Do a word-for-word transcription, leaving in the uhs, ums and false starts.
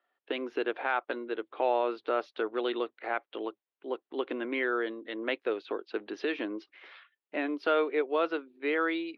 things that have happened that have caused us to really look, have to look, look, look in the mirror and, and make those sorts of decisions. And so it was a very